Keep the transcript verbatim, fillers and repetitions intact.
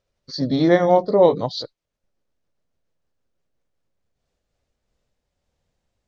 Si en otro, no sé.